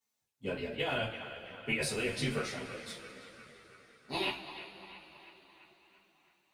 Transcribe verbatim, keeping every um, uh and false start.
Yada, yada, yada. But yeah, so they have two first round picks.